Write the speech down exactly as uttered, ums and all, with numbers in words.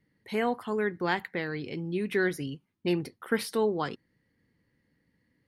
Pale-colored blackberry in New Jersey named Crystal White.